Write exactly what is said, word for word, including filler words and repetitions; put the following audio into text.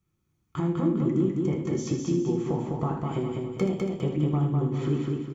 I don't believe that the city will fall apart and that everyone will flee.